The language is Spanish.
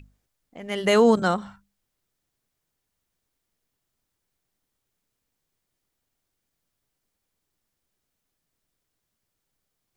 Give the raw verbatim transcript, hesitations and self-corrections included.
En el de uno.